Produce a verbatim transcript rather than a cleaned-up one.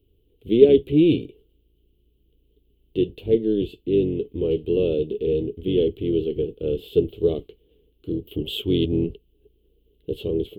V I P did Tigers in My Blood, and V I P was like a, a synth rock group from Sweden. That song is